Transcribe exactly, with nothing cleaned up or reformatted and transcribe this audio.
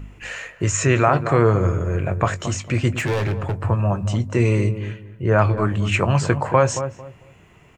Et c'est là que la partie spirituelle proprement dite et, et la religion se croisent.